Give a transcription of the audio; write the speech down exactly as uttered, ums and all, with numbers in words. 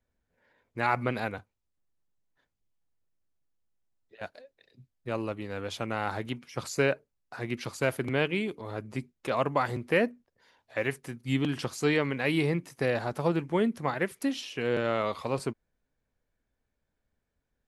نعم، من انا. ي- يلا بينا يا باشا، انا هجيب شخصية هجيب شخصية في دماغي وهديك اربع هنتات. عرفت تجيب الشخصية من اي هنت ت- هتاخد البوينت، ما عرفتش آه خلاص.